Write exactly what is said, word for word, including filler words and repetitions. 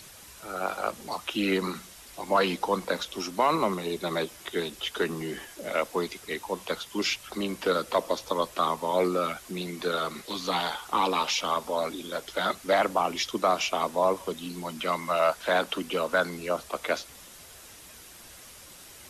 aki a mai kontextusban, ami nem egy, egy könnyű politikai kontextus, mind tapasztalatával, mind hozzáállásával, illetve verbális tudásával, hogy így mondjam, fel tudja venni azt a kezd